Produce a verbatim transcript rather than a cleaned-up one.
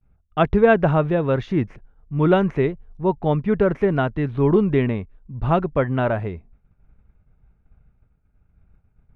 आठव्या दहाव्या वर्षीच मुलांचे व कॉम्प्युटरचे नाते जोडून देणे भाग पडणार आहे.